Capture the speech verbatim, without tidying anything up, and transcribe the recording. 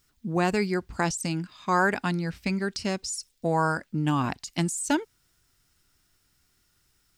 whether you're pressing hard on your fingertips or not. And some